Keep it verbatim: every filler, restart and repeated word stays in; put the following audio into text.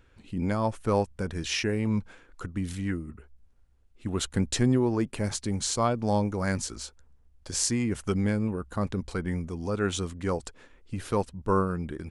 He now felt that his shame could be viewed. He was continually casting sidelong glances to see if the men were contemplating the letters of guilt he felt burned in